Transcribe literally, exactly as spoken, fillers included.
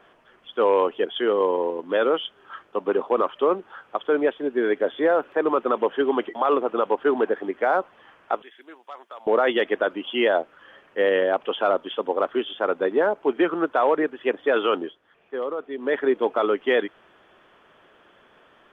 στο χερσαίο μέρος των περιοχών αυτών. Αυτό είναι μια σύνθετη διαδικασία. Θέλουμε να την αποφύγουμε και μάλλον θα την αποφύγουμε τεχνικά. Από τη στιγμή που υπάρχουν τα μουράγια και τα αντυχεία ε, από το, τις τοπογραφίες του σαράντα εννιά που δείχνουν τα όρια της χερσαίας ζώνης. Θεωρώ ότι μέχρι το καλοκαίρι